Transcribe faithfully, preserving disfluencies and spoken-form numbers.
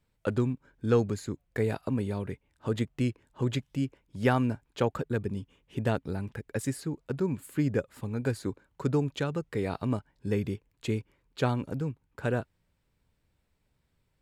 ꯑꯗꯨꯝ ꯂꯧꯕꯁꯨ ꯀꯌꯥ ꯑꯃ ꯌꯥꯎꯔꯦ ꯍꯧꯖꯤꯛꯇꯤ ꯍꯧꯖꯤꯛꯇꯤ ꯌꯥꯝꯅ ꯆꯥꯎꯈꯠꯂꯕꯅꯤ ꯍꯤꯗꯥꯛ ꯂꯥꯡꯊꯛ ꯑꯁꯤꯁꯨ ꯑꯗꯨꯝ ꯐ꯭ꯔꯤꯗ ꯐꯪꯉꯒꯁꯨ ꯈꯨꯗꯣꯡꯆꯥꯕ ꯀꯌꯥ ꯑꯃ ꯂꯩꯔꯦ ꯆꯦ ꯆꯥꯡ ꯑꯗꯨꯝ ꯈꯔ